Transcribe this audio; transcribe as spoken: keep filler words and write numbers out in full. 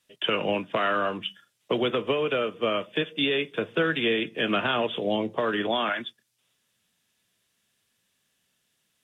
to own firearms. But with a vote of uh, fifty-eight to thirty-eight in the House along party lines,